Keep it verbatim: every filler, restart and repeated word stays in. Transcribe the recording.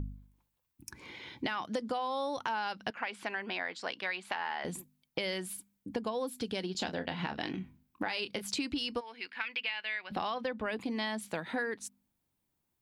Now, the goal of a Christ-centered marriage, like Gary says, is the goal is to get each other to heaven, right? It's two people who come together with all their brokenness, their hurts,